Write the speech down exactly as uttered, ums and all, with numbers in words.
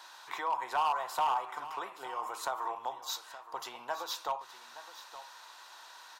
secure his R S I completely over several months, but he never stopped.